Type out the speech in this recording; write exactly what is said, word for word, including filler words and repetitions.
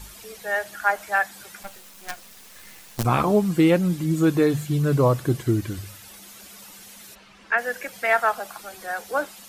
diese Reitjagd zu protegieren. Warum werden diese Delfine dort getötet? Also es gibt mehrere Gründe. Ursprünglich